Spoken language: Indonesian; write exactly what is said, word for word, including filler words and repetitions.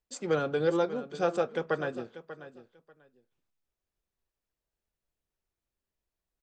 Terus gimana? Denger lagu saat-saat kapan aja?